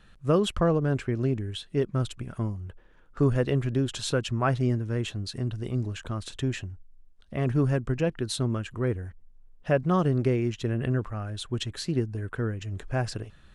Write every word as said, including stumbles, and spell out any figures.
Those parliamentary leaders, it must be owned, who had introduced such mighty innovations into the English Constitution, and who had projected so much greater, had not engaged in an enterprise which exceeded their courage and capacity.